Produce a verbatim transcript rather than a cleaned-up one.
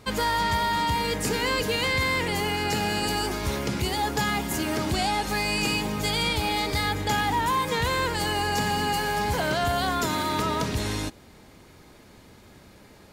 Goodbye to you. Goodbye to everything I thought I knew.